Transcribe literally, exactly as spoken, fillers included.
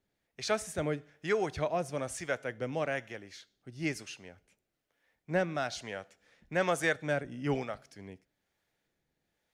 És azt hiszem, hogy jó, hogyha az van a szívetekben ma reggel is, hogy Jézus miatt. Nem más miatt. Nem azért, mert jónak tűnik.